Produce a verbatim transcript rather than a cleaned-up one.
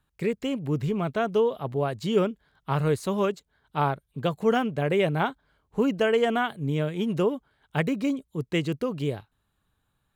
ᱠᱨᱤᱛᱨᱤᱢ ᱵᱩᱫᱫᱷᱤᱢᱚᱛᱛᱟ ᱫᱚ ᱟᱵᱚᱣᱟᱜ ᱡᱤᱭᱚᱱ ᱟᱨᱦᱚᱸᱭ ᱥᱚᱦᱚᱡ ᱟᱨ ᱜᱟᱹᱠᱷᱩᱲᱟᱱ ᱫᱟᱲᱮᱭᱟᱱᱟᱜ ᱦᱩᱭ ᱫᱟᱲᱮᱭᱟᱱᱟᱜ ᱱᱤᱭᱟᱹ ᱤᱧ ᱫᱚ ᱟᱹᱰᱤᱜᱤᱧ ᱩᱛᱮᱡᱤᱛᱚ ᱜᱮᱭᱟ ᱾